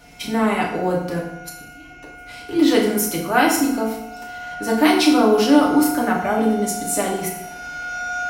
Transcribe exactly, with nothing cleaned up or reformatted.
начиная от или же одиннадцатиклассников, заканчивая уже узконаправленными специалистами.